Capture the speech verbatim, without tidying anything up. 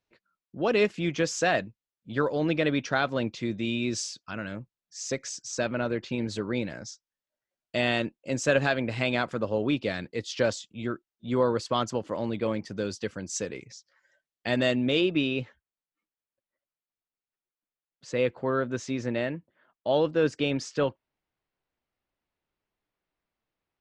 what if you just said, you're only going to be traveling to these, I don't know, six, seven other teams' arenas. And instead of having to hang out for the whole weekend, it's just you're, you are responsible for only going to those different cities. And then maybe, say a quarter of the season in, all of those games still